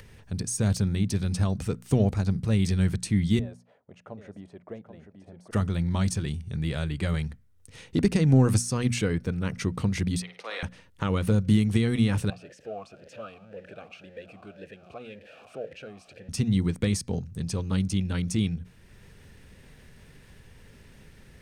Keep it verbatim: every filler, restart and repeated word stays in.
And it certainly didn't help that Thorpe hadn't played in over two years, which contributed greatly to him struggling mightily in the early going. He became more of a sideshow than an actual contributing player. However, being the only athletic sport at the time one could actually make a good living playing, Thorpe chose to continue with baseball until nineteen nineteen.